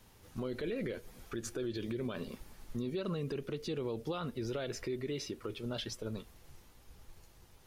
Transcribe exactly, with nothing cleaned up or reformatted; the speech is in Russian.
Мой коллега, представитель Германии, неверно интерпретировал план израильской агрессии против нашей страны.